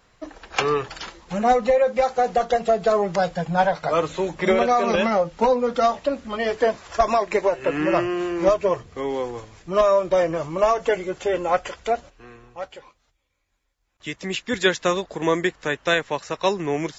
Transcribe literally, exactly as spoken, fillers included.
мынау дерек жаққа даканша жабылып айтады нараққа. Бар су кіріп жатқан да? Мынау полный жауықтың, мына ертең самал кеп жатады, мына язор. Мынау ондайына, мынау жерге сен ашықтар, ашық. жетимиш бир жаштагы Курманбек Тайтаев аксакал номер